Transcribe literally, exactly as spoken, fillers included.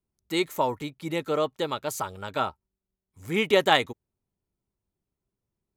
प्रत्येक फावटी कितें करप तें म्हाका सांगनाका. वीट येता आयकूंक.